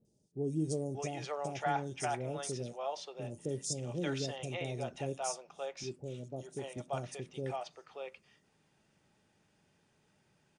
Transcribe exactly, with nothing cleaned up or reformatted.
We'll use our own, we'll use our own tra tracking, tracking links as well, so that, you know, if they're saying, you know, if they're hey, saying, hey, you got ten thousand clicks, you're paying a buck fifty cost per click.